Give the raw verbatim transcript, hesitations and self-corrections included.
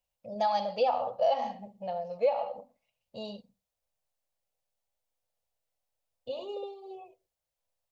Não é no biólogo. Não é no biólogo. E, e